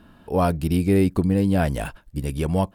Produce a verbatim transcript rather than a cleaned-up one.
wa ngiri igĩrĩ ikũmi na inyanya nginyagia mwaka